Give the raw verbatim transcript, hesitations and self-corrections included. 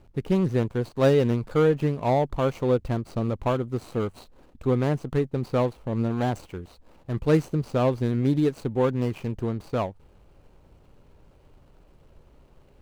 The king's interest lay in encouraging all partial attempts on the part of the serfs to emancipate themselves from their masters, and place themselves in immediate subordination to himself.